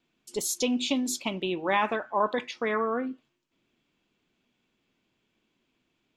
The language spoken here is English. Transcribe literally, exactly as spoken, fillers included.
Distinctions can be rather arbitrary.